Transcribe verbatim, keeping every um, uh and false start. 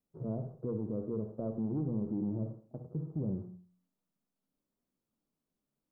Rat, der sich als ihre Daten Lesung gegeben hat, akzeptieren.